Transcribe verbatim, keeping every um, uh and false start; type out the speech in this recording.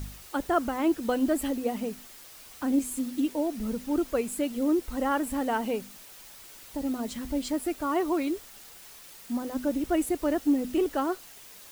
आता बँक बंद झाली आहे आणि सीईओ भरपूर पैसे घेऊन फरार झाला आहे. तर माझ्या पैशाचे काय होईल? मला कधी पैसे परत मिळतील का?